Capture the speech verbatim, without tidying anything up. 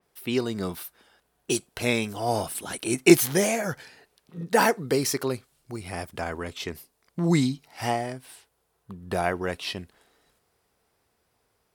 feeling of it paying off. Like it, it's there. Di- basically, we have direction. We have direction.